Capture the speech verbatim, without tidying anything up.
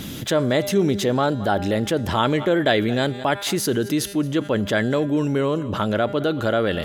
च्या मॅथ्यू मिचॅमान दादल्यांच्या धा मीटर डायविंगांत पांचशी सदतीस पूज्य पंच्याण्णव गूण मेळोवन भांगरा पदक घरा व्हेलें.